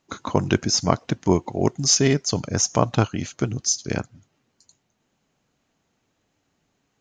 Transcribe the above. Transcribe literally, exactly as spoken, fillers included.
konnte bis Magdeburg-Rothensee zum S-Bahn-Tarif benutzt werden.